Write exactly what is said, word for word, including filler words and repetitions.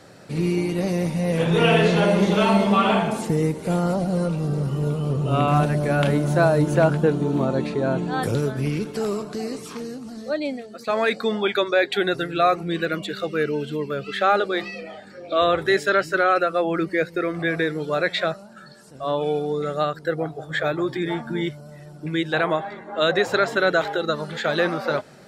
से काम मुबारक ईसा ईसा अख्तर मुबारक यार कभी तो अस्सलाम वालेकुम welcome back to another vlog उम्मीद है कि खबर रोज जोर भाई खुशहाल भाई और दे सरा सरा दगा वडू के अख्तरम ढेर ढेर मुबारक शा और दगा अख्तर बम खुशहालो ती री कोई उम्मीद लरमा दे सरा सरा द अख्तर दगा खुशहाले नो सरा